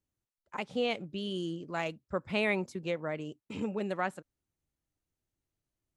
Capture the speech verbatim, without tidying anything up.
I can't be like preparing to get ready when the rest of